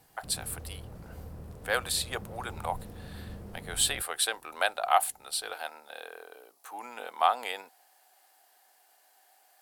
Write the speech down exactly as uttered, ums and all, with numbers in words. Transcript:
fakta, fordi hvad vil det sige at bruge dem nok? Man kan jo se for eksempel mandag aften, der sætter han øh, pund mange ind